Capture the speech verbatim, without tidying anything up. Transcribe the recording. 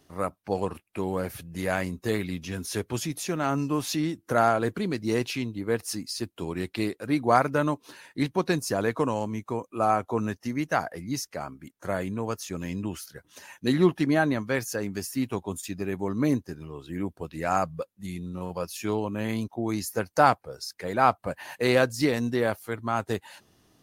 rapporto F D I Intelligence, posizionandosi tra le prime dieci in diversi settori che riguardano il potenziale economico, la connettività e gli scambi tra innovazione e industria. Negli ultimi anni Anversa ha investito considerevolmente nello sviluppo di hub di innovazione in cui start-up, scale-up e aziende affermate